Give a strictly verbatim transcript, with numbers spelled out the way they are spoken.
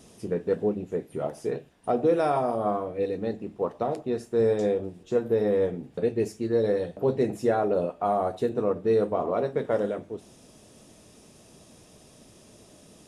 de boli infecțioase. Al doilea element important este cel de redeschidere potențială a centrelor de evaluare pe care le-am pus